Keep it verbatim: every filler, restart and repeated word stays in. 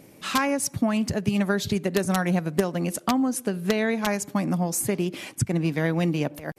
highest point of the university that doesn't already have a building. It's almost the very highest point in the whole city. It's going to be very windy up there.